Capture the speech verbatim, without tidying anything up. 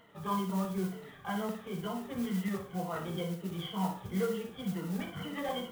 Dans les banlieues, annoncer dans ces mesures pour l'égalité des chances l'objectif de maîtriser la